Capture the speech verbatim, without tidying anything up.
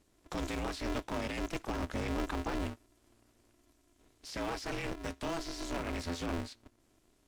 continúa siendo coherente con lo que dijo en campaña. Se va a salir de todas esas organizaciones